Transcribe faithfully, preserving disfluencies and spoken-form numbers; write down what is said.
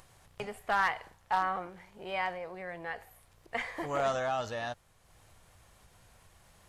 I just thought, um, yeah, they, we were nuts. Well, they're always asking.